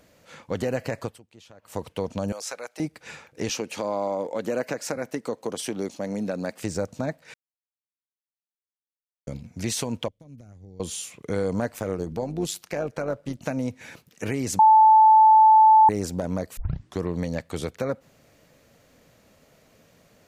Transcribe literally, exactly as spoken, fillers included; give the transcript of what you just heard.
A gyerekek a cukiságfaktort nagyon szeretik, és hogyha a gyerekek szeretik, akkor a szülők meg mindent megfizetnek. Viszont a pandához megfelelő bambuszt kell telepíteni, részben, részben megfelelő körülmények között telepíteni.